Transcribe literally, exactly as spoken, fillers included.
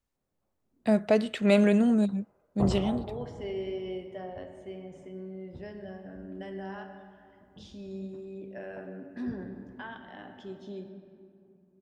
Heu, pas du tout, même le nom me me dit rien En du tout. gros, c'est tu as c'est c'est une jeune, heu, nana qui, hem, a a qui qui